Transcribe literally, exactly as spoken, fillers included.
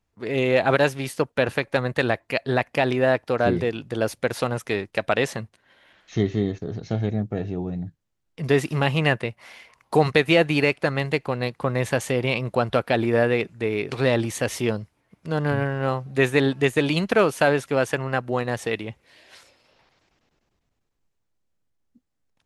eh, habrás visto perfectamente la, ca- la calidad actoral Sí, del- de, las personas que, que aparecen. sí, sí, esa, esa serie me pareció buena. Entonces, imagínate, competía directamente con, e- con esa serie en cuanto a calidad de, de realización. No, no, no, no, no. Desde el, desde el intro sabes que va a ser una buena serie.